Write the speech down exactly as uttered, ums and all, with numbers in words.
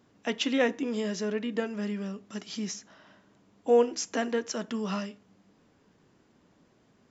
Actually, I think he has already done very well, but his own standards are too high.